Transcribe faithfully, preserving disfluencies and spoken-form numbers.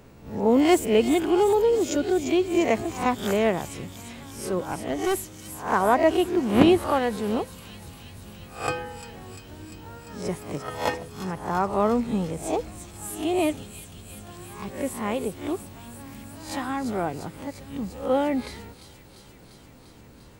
Boneless সেগমেন্টগুলোর মধ্যে চতুর্দিক দিয়ে দেখো ফ্যাট লেয়ার আছে। সো আপনারা জাস্ট তাওয়াটাকে একটু গ্রিজ করার জন্য জাস্ট আমার তাওয়া গরম হয়ে গেছে। স্কিনের একটা সাইড একটু চার ব্রয়েল অর্থাৎ একটু বার্ন